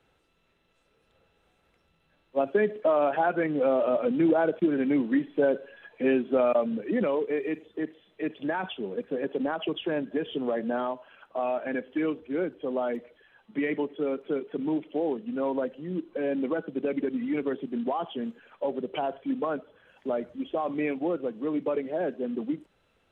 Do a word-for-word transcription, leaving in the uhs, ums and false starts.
Well, I think uh, having a, a new attitude and a new reset is, um, you know, it, it's it's it's natural. It's a it's a natural transition right now, uh, and it feels good to like be able to, to to move forward. You know, like you and the rest of the W W E universe have been watching over the past few months. Like you saw me and Woods like really butting heads, and the week